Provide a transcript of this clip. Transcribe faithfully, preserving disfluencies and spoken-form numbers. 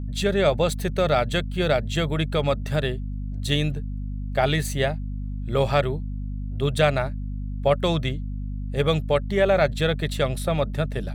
ରାଜ୍ୟରେ ଅବସ୍ଥିତ ରାଜକୀୟ ରାଜ୍ୟଗୁଡ଼ିକ ମଧ୍ୟରେ ଜିନ୍ଦ୍, କାଲିସିଆ, ଲୋହାରୁ, ଦୁଜାନା, ପଟୌଦି ଏବଂ ପଟିଆଲା ରାଜ୍ୟର କିଛି ଅଂଶ ମଧ୍ୟ ଥିଲା ।